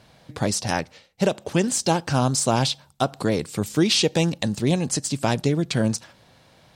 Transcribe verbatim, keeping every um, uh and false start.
price tag. Hit up quince.com slash upgrade for free shipping and three sixty-five day returns.